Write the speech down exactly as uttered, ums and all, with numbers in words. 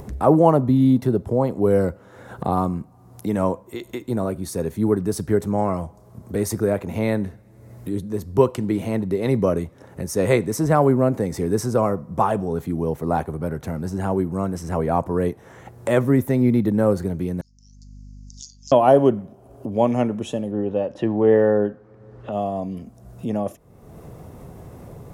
I want to be to the point where, um, you know, it, it, you know, like you said, if you were to disappear tomorrow, basically I can hand, this book can be handed to anybody and say, hey, this is how we run things here. This is our Bible, if you will, for lack of a better term. This is how we run. This is how we operate. Everything you need to know is going to be in there. Oh, I would one hundred percent agree with that, to where, um, you know, if